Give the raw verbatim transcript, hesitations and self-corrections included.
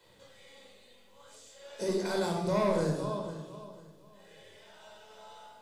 ای علمدار